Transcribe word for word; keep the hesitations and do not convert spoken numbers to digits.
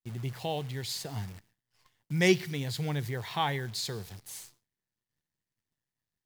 to be called your son. Make me as one of your hired servants.